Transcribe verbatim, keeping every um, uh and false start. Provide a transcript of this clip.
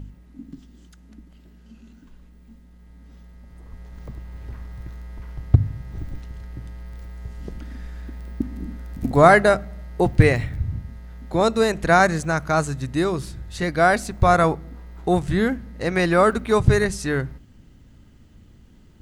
Guarda o pé. Quando entrares na casa de Deus, chegar-se para ouvir é melhor do que oferecer.